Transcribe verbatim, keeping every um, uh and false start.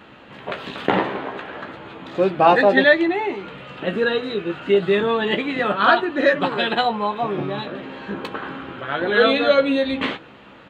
कुछ भाषा चलेगी नहीं, ऐसी रहेगी, देर में हो जाएगी जब। हाँ, देर में भागने का मौका मिल जाए, भागने का अभी ये